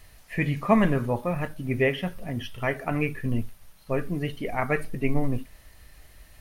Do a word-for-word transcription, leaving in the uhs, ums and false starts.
Für die kommende Woche hat die Gewerkschaft einen Streik angekündigt, sollten sich die Arbeitsbedingungen nicht